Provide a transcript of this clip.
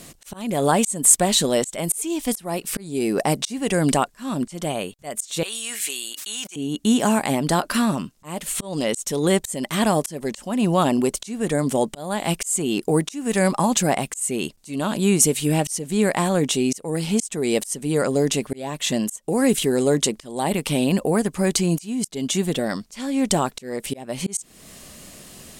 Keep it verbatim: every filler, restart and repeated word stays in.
Find a licensed specialist and see if it's right for you at Juvederm dot com today. That's J U V E D E R M dot com. Add fullness to lips in adults over twenty-one with Juvederm Volbella X C or Juvederm Ultra X C. Do not use if you have severe allergies or a history of severe allergic reactions, or if you're allergic to lidocaine or the proteins used in Juvederm. Tell your doctor if you have a history.